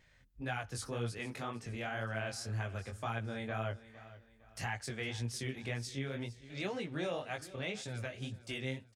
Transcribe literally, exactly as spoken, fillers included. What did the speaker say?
not disclose income to the I R S and have like a five million dollars tax evasion suit against you. I mean, the only real explanation is that he didn't